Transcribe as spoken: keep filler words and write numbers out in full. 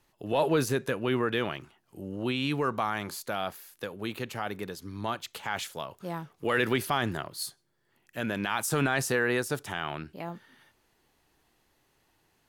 what was it that we were doing? We were buying stuff that we could try to get as much cash flow. Yeah. Where did we find those? In the not so nice areas of town. Yeah.